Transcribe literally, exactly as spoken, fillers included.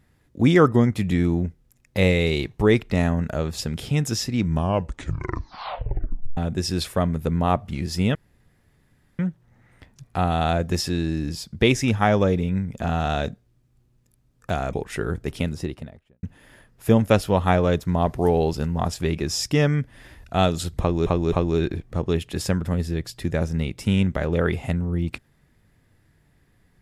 we are going to do a breakdown of some Kansas City mob killers. Uh, this is from the Mob Museum. Uh, this is basically highlighting uh, uh, Vulture, the Kansas City Connection. Film festival highlights mob roles in Las Vegas Skim. Uh, this was published, published, published December twenty-sixth, twenty eighteen by Larry Henrique.